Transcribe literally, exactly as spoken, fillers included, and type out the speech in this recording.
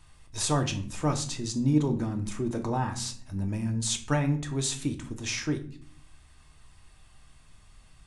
The sergeant thrust his needle gun through the glass, and the man sprang to his feet with a shriek.